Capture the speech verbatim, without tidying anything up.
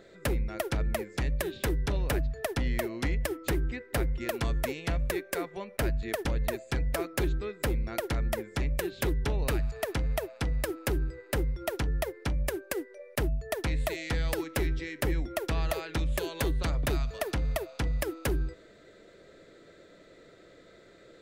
vem na camisinha de chocolate. Piuí, tic-tac, novinha fica à vontade. Pode sentar gostosinho na camisinha de chocolate. Esse é o D J Bill, baralho só lança brava.